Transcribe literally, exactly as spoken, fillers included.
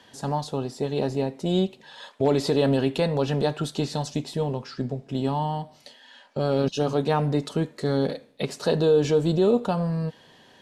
Récemment sur les séries asiatiques. Bon, les séries américaines, moi j'aime bien tout ce qui est science-fiction, donc je suis bon client. Euh, je regarde des trucs euh, extraits de jeux vidéo comme